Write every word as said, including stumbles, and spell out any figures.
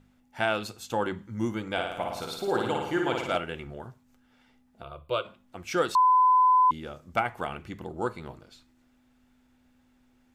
has started moving that process forward. You don't hear much about it anymore, uh, but I'm sure it's the uh, background and people are working on this.